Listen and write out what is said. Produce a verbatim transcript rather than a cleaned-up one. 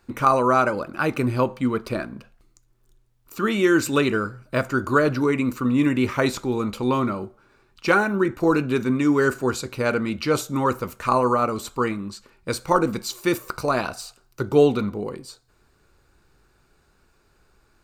in Colorado, and I can help you attend. Three years later, after graduating from Unity High School in Tolono, John reported to the new Air Force Academy just north of Colorado Springs as part of its fifth class, the Golden Boys.